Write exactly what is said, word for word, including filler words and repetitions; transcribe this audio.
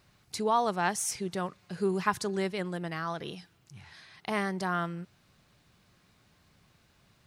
to all of us who don't, who have to live in liminality. Yeah. And um,